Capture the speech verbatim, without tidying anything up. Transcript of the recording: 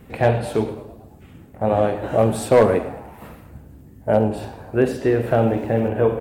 cancel, and I, I'm sorry. And this dear family came and helped